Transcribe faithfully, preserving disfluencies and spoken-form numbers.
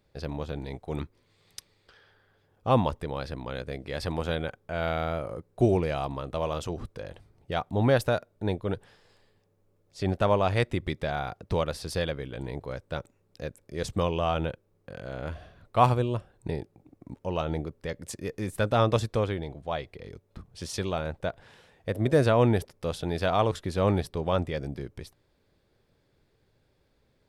ja semmoisen niin kuin ammattimaisemman jotenkin ja semmoisen äh, kuuliaamman tavallaan suhteen. Ja mun mielestä niin kun, siinä tavallaan heti pitää tuoda se selville, niin kun, että, että jos me ollaan äh, kahvilla, niin ollaan, niin kun, tämä on tosi tosi niin kun vaikea juttu. Siis sillain, että, että miten sä onnistut tuossa, niin se aluksikin se onnistuu vaan tietyn tyyppistä.